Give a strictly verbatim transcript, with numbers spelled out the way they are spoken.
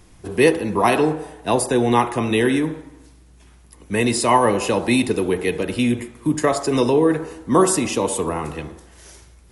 bit and bridle, else they will not come near you. Many sorrows shall be to the wicked, but he who trusts in the Lord, mercy shall surround him.